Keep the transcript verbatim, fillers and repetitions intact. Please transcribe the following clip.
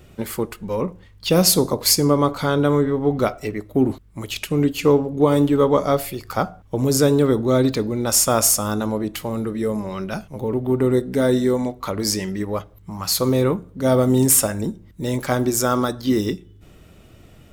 ne football kyasooka kusimba makanda mu bibuga ebikulu mu kitundu ky'obugwanjuba bwa Afrika omuzannyo bwe gwali tegunnasaasaana mu bitundu by'omunda ng'oluguudo lw'eggaali y'omukka luzimbibwa mu masomero g'abaminsani n'enkambi z'amagye